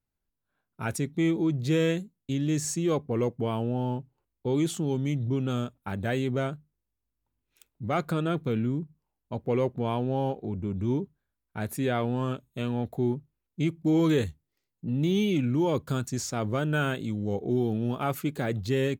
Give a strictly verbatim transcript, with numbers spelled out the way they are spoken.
àti pé ó jẹ́ ilé sí ọ̀pọ̀lọpọ̀ àwọn orísun omi gbóná àdáyébá. Bákan náà pẹ̀lú ọ̀pọ̀lọpọ̀ àwọn òdòdó àti àwọn ẹranko. Ipò rẹ̀ ní ìlú ọ̀kan ti savanna ìwọ̀ oòrùn Áfíríkà jẹ́